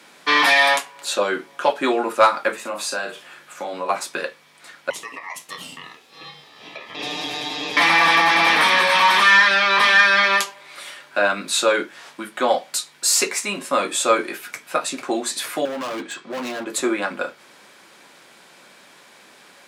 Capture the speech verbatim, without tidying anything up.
So copy all of that, everything I've said from the last bit. Let's um, so we've got sixteenth notes, so if, if that's your pulse, it's four notes, one eander, two eander.